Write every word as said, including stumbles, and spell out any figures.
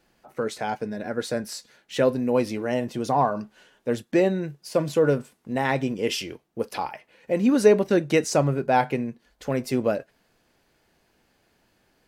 first half, and then ever since Sheldon Neuse ran into his arm, there's been some sort of nagging issue with Ty. And he was able to get some of it back in twenty-two, but